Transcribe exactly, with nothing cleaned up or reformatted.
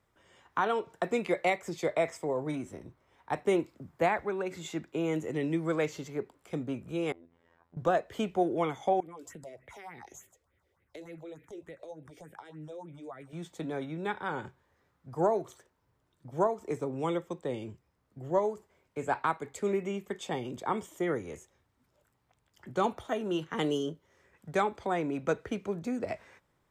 I don't, I think your ex is your ex for a reason. I think that relationship ends and a new relationship can begin. But people want to hold on to that past. And they want to think that, oh, because I know you, I used to know you. Nuh-uh. Growth. Growth is a wonderful thing. Growth is an opportunity for change. I'm serious. Don't play me, honey. Don't play me. But people do that.